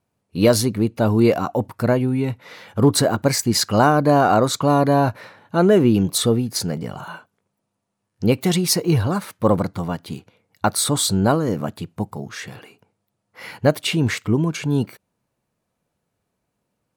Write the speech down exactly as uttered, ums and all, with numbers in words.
Jazyk vytahuje a obkrajuje, ruce a prsty skládá a rozkládá a nevím, co víc nedělá. Někteří se i hlav provrtovati a cos nalévati pokoušeli. Nad čímž tlumočník